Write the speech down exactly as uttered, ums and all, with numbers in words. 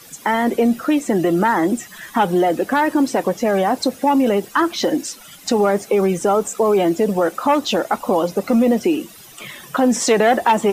and increasing demand have led the CARICOM Secretariat to formulate actions towards a results-oriented work culture across the community. Considered as a